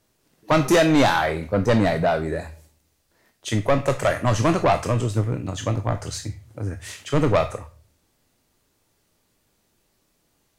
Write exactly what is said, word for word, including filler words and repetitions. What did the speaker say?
Quanti anni hai? Quanti anni hai, Davide? cinquantatré, no, cinquantaquattro, no, giusto? No, cinquantaquattro, sì. cinquantaquattro.